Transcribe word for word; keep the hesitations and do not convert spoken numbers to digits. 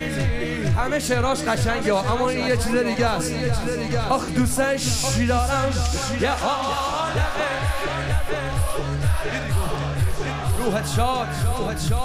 همه شعراش قشنگه اما این یه چیز دیگه است. آخ دوستش دارم یه عالمه روحت شاد روحت شاد